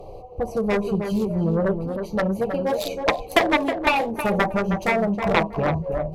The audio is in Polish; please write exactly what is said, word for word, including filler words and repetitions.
Posuwał się dziwnym, rytmicznym, z jakiegoś obcego mi tańca zapożyczonym krokiem.